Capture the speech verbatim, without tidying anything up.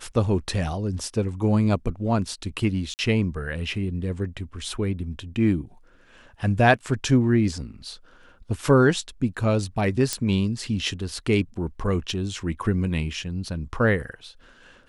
the hotel instead of going up at once to Kitty's chamber, as she endeavored to persuade him to do, and that for two reasons. The first, because by this means he should escape reproaches, recriminations, and prayers.